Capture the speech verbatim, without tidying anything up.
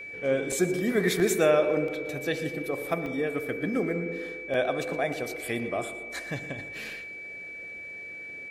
Äh, es sind liebe Geschwister und tatsächlich gibt es auch familiäre Verbindungen, äh, aber ich komme eigentlich aus Krenbach.